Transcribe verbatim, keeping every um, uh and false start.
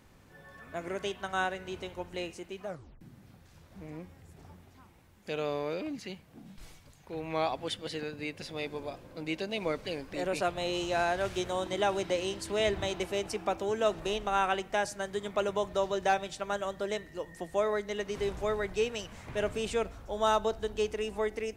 Nag-rotate na nga rin dito yung complexity daw. Hmm. Pero, we'll see. Kung makapush pa sila dito sa may baba. Nandito na yung Morphling. Pero sa may uh, ano, ginoo nila with the Ainswell, may defensive patulog. Bane makakaligtas. Nandun yung palubog. Double damage naman onto Limp. Forward nila dito yung forward gaming. Pero Fissure umabot dun kay three four three.